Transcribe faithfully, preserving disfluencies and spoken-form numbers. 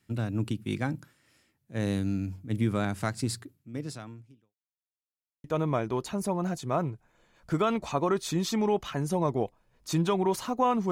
der nu gik vi i gang. Øhm, men vi var faktisk med det samme. 있다는 말도 찬성은 하지만 그간 과거를 진심으로 반성하고 진정으로 사과한 후에